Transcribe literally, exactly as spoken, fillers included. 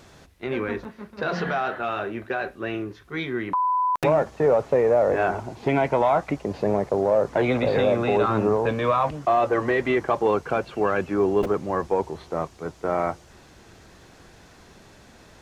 Anyways, tell us about, uh, you've got Lane's Gregory. Lark, too, I'll tell you that right yeah. now. Sing like a lark? He can sing like a lark. Are you going to be singing lead on the new album? Uh, there may be a couple of cuts where I do a little bit more vocal stuff, but, uh...